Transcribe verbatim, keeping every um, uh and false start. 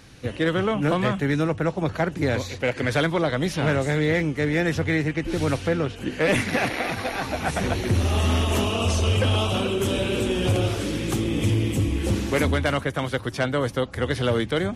¿Quieres verlo? No, estoy viendo los pelos como escarpias. No, pero es que me salen por la camisa. Pero qué bien, qué bien. Eso quiere decir que tiene buenos pelos. Bueno, cuéntanos qué estamos escuchando. Esto creo que es el auditorio.